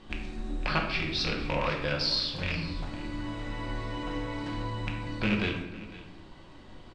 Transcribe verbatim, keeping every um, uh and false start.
patchy so far, I guess. I mean, been a bit